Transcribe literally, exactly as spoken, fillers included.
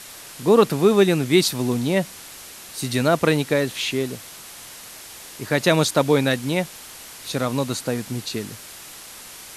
Город вывален весь в луне, седина проникает в щели. И хотя мы с тобой на дне, все равно достают метели.